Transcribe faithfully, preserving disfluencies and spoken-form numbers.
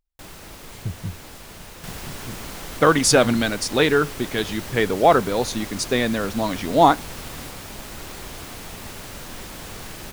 thirty-seven minutes later, because you pay the water bill, so you can stay in there as long as you want.